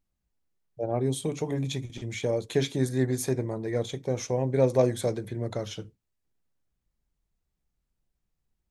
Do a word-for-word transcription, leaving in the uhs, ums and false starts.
Senaryosu çok ilgi çekiciymiş ya. Keşke izleyebilseydim ben de. Gerçekten şu an biraz daha yükseldim filme karşı.